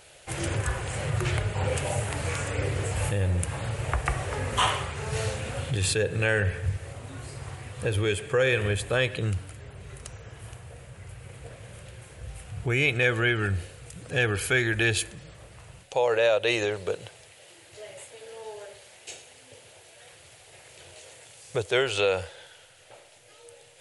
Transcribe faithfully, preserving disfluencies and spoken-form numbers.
And just sitting there, as we was praying, we was thinking, we ain't never ever, ever figured this part out either, but but there's a